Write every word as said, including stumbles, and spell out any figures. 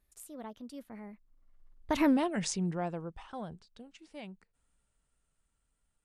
see what I can do for her. But her manner seemed rather repellent, don't you think?